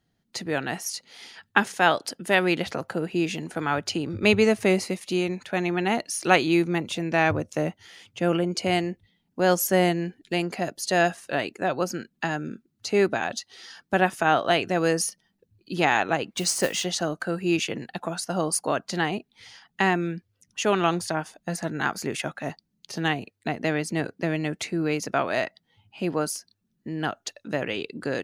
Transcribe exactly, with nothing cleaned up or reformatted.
to be honest. I felt very little cohesion from our team. Maybe the first fifteen, twenty minutes, like you've mentioned there with the Joelinton, Wilson, link-up stuff, like that wasn't um, too bad. But I felt like there was, yeah, like just such little cohesion across the whole squad tonight. Um, Sean Longstaff has had an absolute shocker tonight. Like there is no, there are no two ways about it. He was not very good.